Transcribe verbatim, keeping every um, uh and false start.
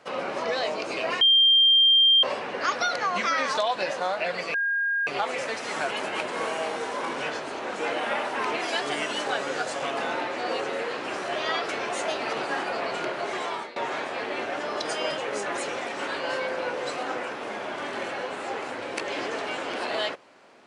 Really? I don't know You how. produced all this, huh? Everything. How many sticks do you have?